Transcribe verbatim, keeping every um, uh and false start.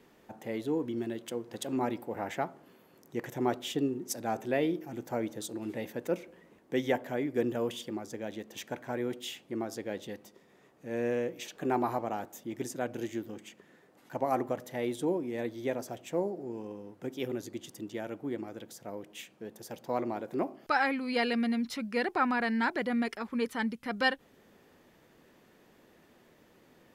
ተያይዞ ቢመነጨው ተጨማሪ ቆሻሻ የከተማችን ጽዳት ላይ አሉታዊ ተጽዕኖ እንዳይፈጥር በየአካባቢው ገንዳዎች የማዘጋጀት ተሽከርካሪዎች የማዘጋጀት ሽርክና ማህበራት የግል ጽዳት ድርጅቶች ከበዓሉ ጋር ተያይዞ የየራሳቸው በቂ የሆነ ዝግጅት እንዲያደርጉ የማድረግ ስራዎች ተሰርተዋል ማለት ነው። በዓሉ ያለምንም ችግር በአማረና በደመቀ ሁኔታ እንዲከበር